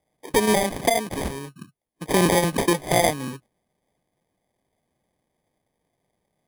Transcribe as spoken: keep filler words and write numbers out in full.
in their sentence, sentence to ten.